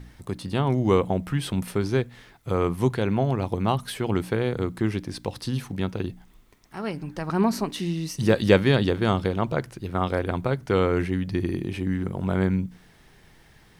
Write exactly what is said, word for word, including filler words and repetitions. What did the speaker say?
quotidien où euh, en plus on me faisait euh, vocalement la remarque sur le fait euh, que j'étais sportif ou bien taillé. Ah ouais, donc tu as vraiment senti... Il y, y, avait, y avait un réel impact. Il y avait un réel impact. Euh, j'ai eu des, j'ai eu, on m'a même...